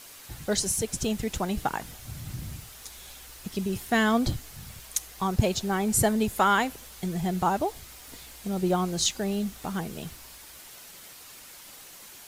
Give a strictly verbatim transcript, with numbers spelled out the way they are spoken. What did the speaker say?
verses sixteen through twenty-five. It can be found on page nine seventy-five in the Hymn Bible, and it'll be on the screen behind me.